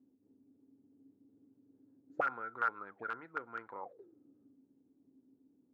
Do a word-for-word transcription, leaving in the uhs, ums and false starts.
Самая огромная пирамида в Майнкрафт.